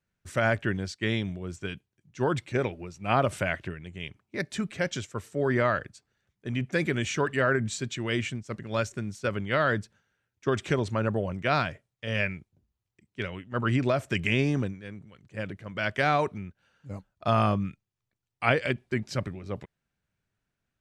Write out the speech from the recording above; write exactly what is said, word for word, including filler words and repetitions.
factor in this game was that George Kittle was not a factor in the game. He had two catches for four yards. And you'd think in a short yardage situation, something less than seven yards, George Kittle's my number one guy. And, you know, remember he left the game and, and had to come back out. And yep. um, I, I think something was up with